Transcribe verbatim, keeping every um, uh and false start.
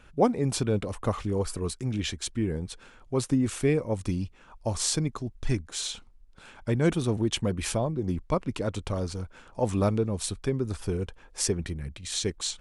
One incident of Cagliostro's English experience was the affair of the arsenical pigs, a notice of which may be found in the Public Advertiser of London of September the third, seventeen eighty-six.